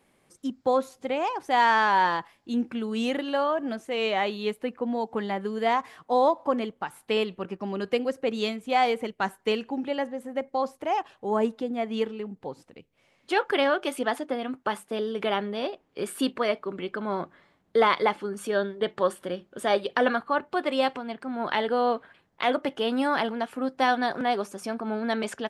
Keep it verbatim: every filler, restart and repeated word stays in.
Y postre, o sea, incluirlo, no sé, ahí estoy como con la duda, o con el pastel, porque como no tengo experiencia, ¿es el pastel cumple las veces de postre o hay que añadirle un postre? Yo creo que si vas a tener un pastel grande, eh, sí puede cumplir como la, la función de postre. O sea, yo- a lo mejor podría poner como algo, algo pequeño, alguna fruta, una, una degustación, como una mezcla